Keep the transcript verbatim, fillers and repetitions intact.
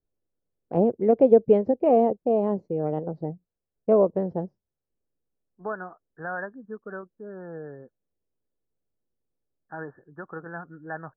Es lo que yo pienso que es, que es así, ahora no sé. ¿Qué vos pensás? Bueno, la verdad que yo creo que, a veces, yo creo que la, la